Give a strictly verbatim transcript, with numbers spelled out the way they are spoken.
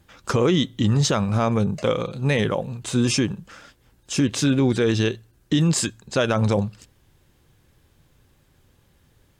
可以影响他们的内容资讯，去置入这些因子在当中。